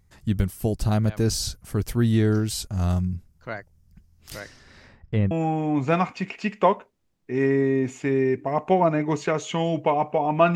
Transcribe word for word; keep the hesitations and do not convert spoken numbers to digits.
You've been full-time at this for three years. Um, Correct. Correct. And... Dans un article TikTok, et c'est par rapport à négociation ou par rapport à